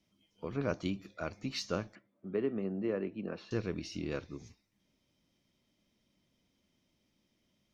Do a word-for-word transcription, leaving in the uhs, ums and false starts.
Horregatik, artistak bere mendearekin haserre bizi behar du.